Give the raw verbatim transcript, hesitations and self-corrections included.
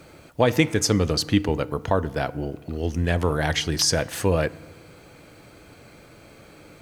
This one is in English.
Well, I think that some of those people that were part of that will will never actually set foot